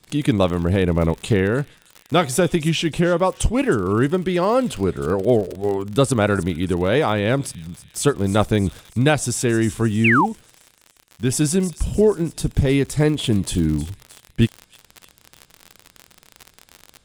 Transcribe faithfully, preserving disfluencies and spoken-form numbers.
You can love him or hate him, I don't care. Not because I think you should care about Twitter or even beyond Twitter. Or, or it doesn't matter to me either way. I am certainly nothing necessary for you. This is important to pay attention to.